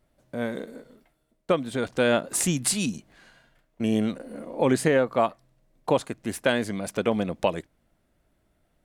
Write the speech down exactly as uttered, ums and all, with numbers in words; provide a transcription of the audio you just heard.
toimitusjohtaja C G niin oli se, joka kosketti sitä ensimmäistä dominopalikkaa.